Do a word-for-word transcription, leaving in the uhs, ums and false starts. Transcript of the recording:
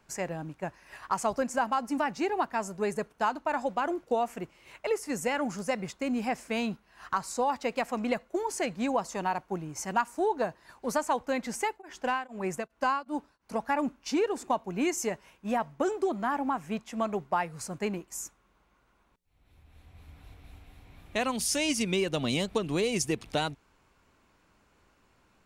Cerâmica. Assaltantes armados invadiram a casa do ex-deputado para roubar um cofre. Eles fizeram José Bisteni refém. A sorte é que a família conseguiu acionar a polícia. Na fuga, os assaltantes sequestraram o ex-deputado, trocaram tiros com a polícia e abandonaram a vítima no bairro Santa Inês. Eram seis e meia da manhã quando o ex-deputado